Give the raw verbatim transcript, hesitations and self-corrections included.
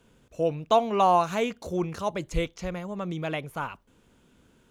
ผมต้องรอให้คุณเข้าไปเช็คใช่ไหมว่ามันมีแมลงสาบ